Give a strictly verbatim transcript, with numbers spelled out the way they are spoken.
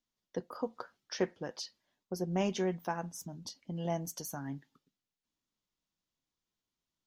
The Cooke triplet was a major advancement in lens design.